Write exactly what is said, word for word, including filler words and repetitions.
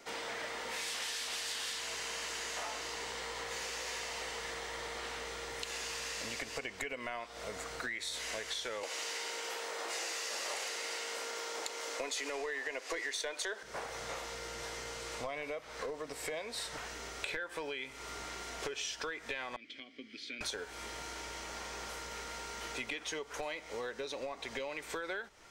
And you can put a good amount of grease like so. Once you know where you're going to put your sensor, line it up over the fins, carefully push straight down on top of the sensor. If you get to a point where it doesn't want to go any further,